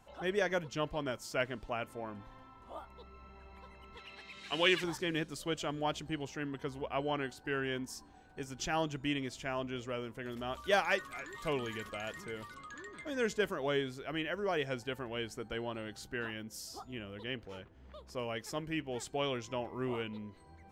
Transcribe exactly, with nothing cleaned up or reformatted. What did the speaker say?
Maybe I gotta jump on that second platform. I'm waiting for this game to hit the Switch. I'm watching people stream because I want to experience is the challenge of beating its challenges rather than figuring them out. Yeah, I, I totally get that too. I mean, there's different ways. I mean, everybody has different ways that they want to experience, you know, their gameplay. So, like, some people, spoilers don't ruin